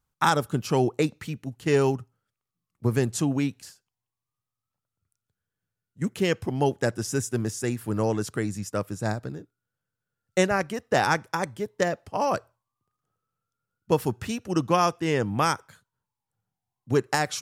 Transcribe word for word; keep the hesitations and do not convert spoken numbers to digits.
out of control. Eight people killed within two weeks. You can't promote that the system is safe when all this crazy stuff is happening. And I get that. I, I get that part. But for people to go out there and mock with actual